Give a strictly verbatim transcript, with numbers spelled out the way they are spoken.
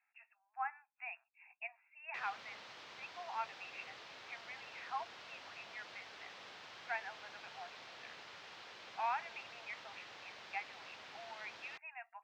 just one thing and see how this single automation can really help you in your business run a little bit more smoother. Automating your social media scheduling or using a book